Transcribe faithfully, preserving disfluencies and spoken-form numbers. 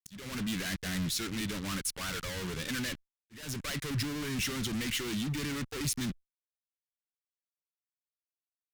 You don't want to be that guy. You certainly don't want it splattered all over the internet. The guys at Brightco Jewelry Insurance will make sure that you get a replacement